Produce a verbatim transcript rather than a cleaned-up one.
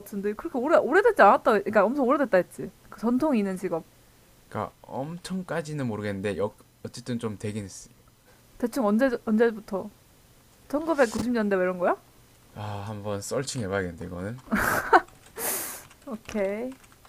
같은데 그렇게 오래 오래됐지 않았다. 그러니까 엄청 오래됐다 했지. 그 전통이 있는 직업. 그러니까 엄청까지는 모르겠는데 역 어쨌든 좀 되긴 했어. 대충 언제 언제부터? 천구백구십 년대 뭐 이런 거야? 아 한번 썰칭 해봐야겠는데 이거는. 오케이.